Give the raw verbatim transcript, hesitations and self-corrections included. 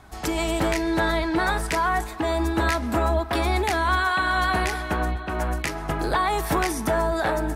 Didn't mind my scars, then my broken heart. Life was dull